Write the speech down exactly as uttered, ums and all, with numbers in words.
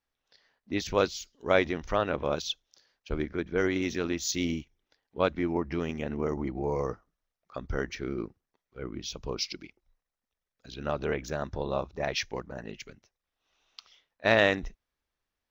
This was right in front of us, so we could very easily see what we were doing and where we were compared to where we're supposed to be, as another example of dashboard management. And